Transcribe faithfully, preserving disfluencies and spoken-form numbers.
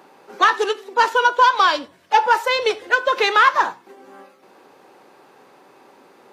Patulito passou na tua mãe. Eu passei em mim. Eu tô queimada?